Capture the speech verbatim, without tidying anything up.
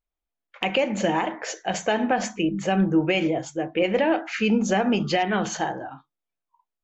Aquests arcs estan bastits amb dovelles de pedra fins a mitjana alçada.